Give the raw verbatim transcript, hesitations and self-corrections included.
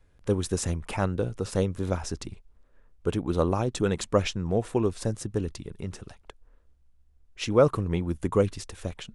There was the same candour, the same vivacity, but it was allied to an expression more full of sensibility and intellect. She welcomed me with the greatest affection.